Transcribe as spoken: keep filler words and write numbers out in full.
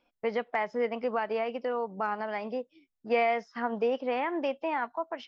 फिर जब पैसे देने की बारी आएगी तो बहाना बनाएंगे, यस हम देख रहे हैं, हम देते हैं आपको,